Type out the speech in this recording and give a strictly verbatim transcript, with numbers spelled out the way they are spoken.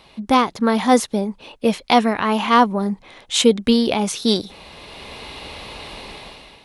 that my husband, if ever I have one, should be as he.